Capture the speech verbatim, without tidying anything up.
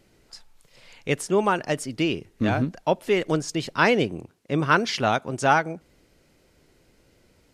Jetzt nur mal als Idee, mhm. ja, ob wir uns nicht einigen im Handschlag und sagen,